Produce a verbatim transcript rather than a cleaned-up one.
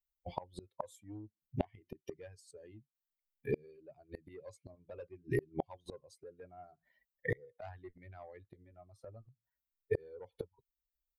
محافظة أسيوط ناحية اتجاه الصعيد، آه، لأن دي أصلا بلد ال- المحافظة الأصلية اللي أنا آه، أهلي منها وعيلتي منها مثلا. آه، رحت